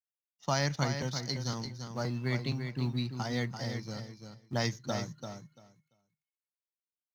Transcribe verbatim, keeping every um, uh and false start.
firefighters exam while waiting to be hired as a lifeguard.